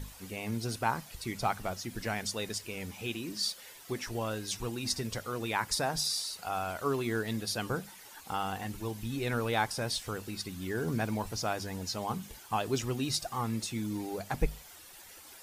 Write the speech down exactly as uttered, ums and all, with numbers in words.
Games is back to talk about Supergiant's latest game, Hades, which was released into early access uh, earlier in December. Uh, and will be in early access for at least a year, metamorphosizing and so on. Uh, it was released onto Epic